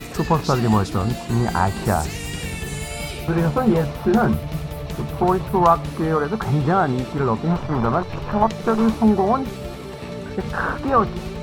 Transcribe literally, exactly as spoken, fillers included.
슈퍼스타들이 모였던 지미 아시아. 그래서 예스는 포인트 락 계열에서 굉장한 인기를 얻긴 했습니다만 상업적인 성공은 크게 얻지